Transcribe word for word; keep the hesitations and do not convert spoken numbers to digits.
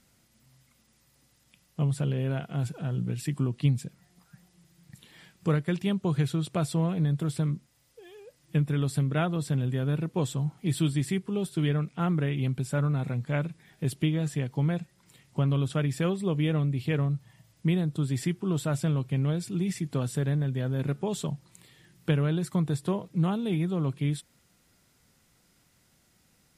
Vamos a leer a, a, al versículo quince. Por aquel tiempo Jesús pasó en entre, entre los sembrados en el día de reposo, y sus discípulos tuvieron hambre y empezaron a arrancar espigas y a comer. Cuando los fariseos lo vieron, dijeron: Miren, tus discípulos hacen lo que no es lícito hacer en el día de reposo. Pero él les contestó: ¿No han leído lo que hizo